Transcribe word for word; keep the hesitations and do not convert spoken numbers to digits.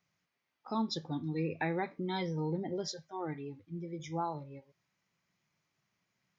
Consequently, I recognize the limitless authority of individuality of it.